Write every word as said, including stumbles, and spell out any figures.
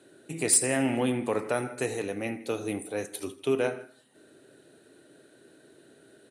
y que sean muy importantes elementos de infraestructura